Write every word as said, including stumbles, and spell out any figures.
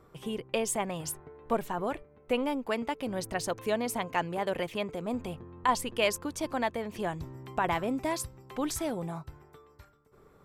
elegir es anés. Por favor, tenga en cuenta que nuestras opciones han cambiado recientemente, así que escuche con atención. Para ventas, pulse uno.